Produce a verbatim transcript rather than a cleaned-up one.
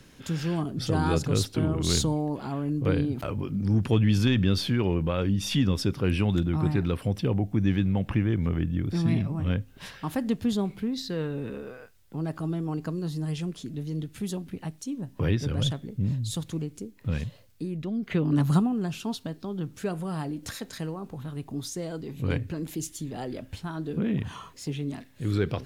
Toujours jazz, gospel, soul, R and B. Ouais. Vous produisez, bien sûr, bah, ici, dans cette région des deux ouais. côtés de la frontière, beaucoup d'événements privés, vous m'avez dit aussi. Ouais, ouais. Ouais. En fait, de plus en plus, euh, on, a quand même, on est quand même dans une région qui devient de plus en plus active, oui, le Bas-Chablais, mmh. surtout l'été. Ouais. Et donc, on a vraiment de la chance maintenant de ne plus avoir à aller très très loin pour faire des concerts, de ouais. plein de festivals, il y a plein de... Oui. Oh, c'est génial. Et vous avez, part...